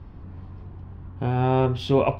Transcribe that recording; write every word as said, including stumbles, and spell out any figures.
Um, so a